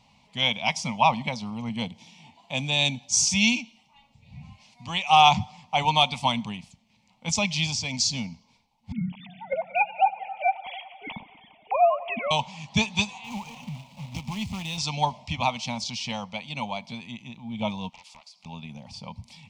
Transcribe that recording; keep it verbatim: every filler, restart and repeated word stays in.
Good, excellent. Wow, you guys are really good. And then C, brief, uh, I will not define brief. It's like Jesus saying soon. So the, the, the briefer it is, the more people have a chance to share. But you know what? It, it, we got a little bit of flexibility there. So